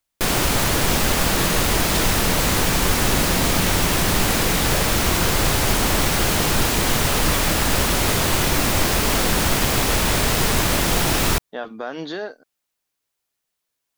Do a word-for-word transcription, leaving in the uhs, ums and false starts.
Ya bence